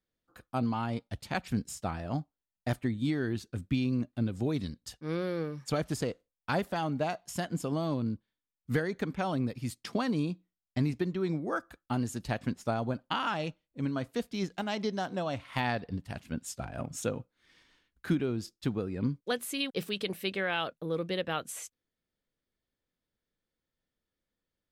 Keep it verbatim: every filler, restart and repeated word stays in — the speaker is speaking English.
on my attachment style after years of being an avoidant. Mm. So I have to say, I found that sentence alone very compelling, that he's twenty and he's been doing work on his attachment style when I am in my fifties and I did not know I had an attachment style. So kudos to William. Let's see if we can figure out a little bit about